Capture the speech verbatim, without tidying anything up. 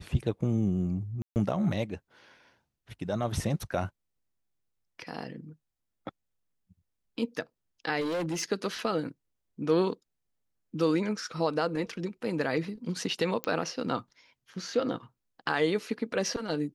fica com... Não dá um mega. Acho que dá novecentos k. Caramba. Então, aí é disso que eu tô falando. Do, do Linux rodar dentro de um pendrive, um sistema operacional funcional. Aí eu fico impressionado.